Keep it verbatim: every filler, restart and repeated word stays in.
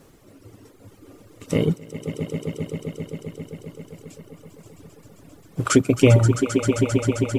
Okay. Click again.